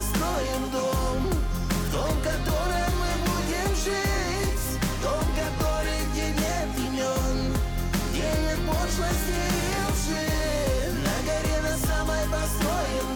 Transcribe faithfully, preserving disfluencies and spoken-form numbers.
Строим дом, в том, котором мы будем жить, в том, который, где нет имен, где нет пошлости и лжи. На горе на самой построим